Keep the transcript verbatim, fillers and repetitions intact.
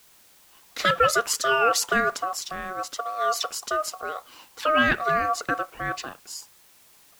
Kemper's exterior skeleton style was to be used extensively throughout Young's other projects.